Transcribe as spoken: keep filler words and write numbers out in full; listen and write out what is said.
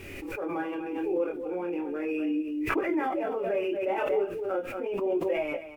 from Miami, Florida, born and raised. Could not elevate, that was a single that